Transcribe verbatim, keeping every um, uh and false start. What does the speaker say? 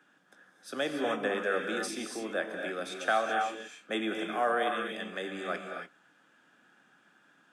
So maybe one day there will be a sequel that could be less childish, maybe with an R rating, and maybe like